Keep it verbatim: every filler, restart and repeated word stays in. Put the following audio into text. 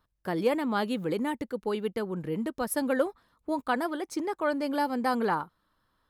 கல்யாணமாகி வெளிநாட்டுக்கு போய்விட்ட உன் ரெண்டு பசங்களும் உன் கனவுல சின்ன குழந்தைங்களா வந்தாங்களா?